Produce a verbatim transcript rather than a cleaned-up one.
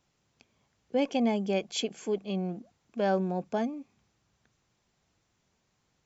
where can I get Cheap Food in Belmopan